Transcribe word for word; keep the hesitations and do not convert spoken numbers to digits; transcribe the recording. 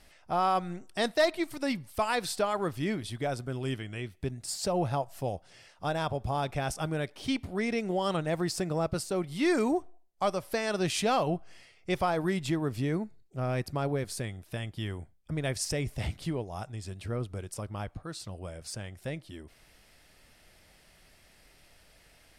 Um, and thank you for the five-star reviews you guys have been leaving. They've been so helpful on Apple Podcasts. I'm going to keep reading one on every single episode. You are the fan of the show. If I read your review, uh, it's my way of saying thank you. I mean, I say thank you a lot in these intros, but it's like my personal way of saying thank you.